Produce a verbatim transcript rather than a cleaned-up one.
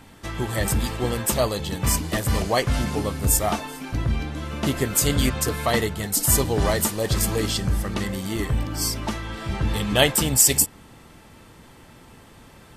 who has equal intelligence as the white people of the South. He continued to fight against civil rights legislation for many years. In nineteen sixty